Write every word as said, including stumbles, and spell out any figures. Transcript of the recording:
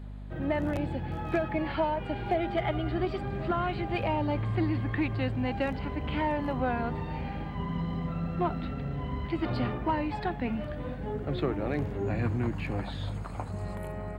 Memories, broken hearts, of fairy tale endings where they just fly through the air like silly little creatures and they don't have a care in the world. What? What is it, Jack? Why are you stopping? I'm sorry, darling. I have no choice.